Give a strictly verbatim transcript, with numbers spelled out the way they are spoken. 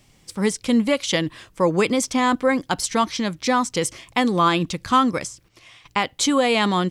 for his conviction for witness tampering, obstruction of justice, and lying to Congress. At two a.m. on